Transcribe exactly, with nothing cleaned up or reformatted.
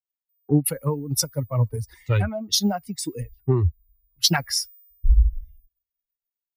ونسكر بارونتيز. طيب. اما باش نعطيك سؤال م. باش نعكس